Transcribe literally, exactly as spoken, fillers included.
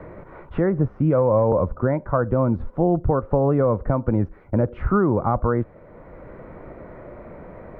Sherry's the C O O of Grant Cardone's full portfolio of companies and a true operation.